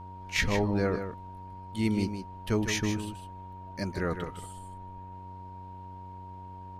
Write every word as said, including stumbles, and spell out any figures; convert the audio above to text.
Chowder, Jimmy Toe Shoes, entre otros.